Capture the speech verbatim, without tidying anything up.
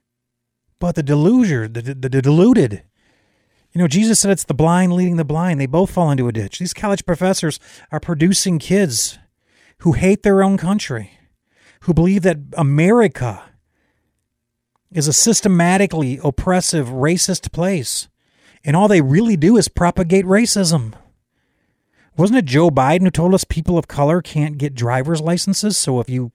but the delusion, the, the, the deluded. You know, Jesus said it's the blind leading the blind. They both fall into a ditch. These college professors are producing kids who hate their own country, who believe that America is a systematically oppressive, racist place. And all they really do is propagate racism. Wasn't it Joe Biden who told us people of color can't get driver's licenses? So if you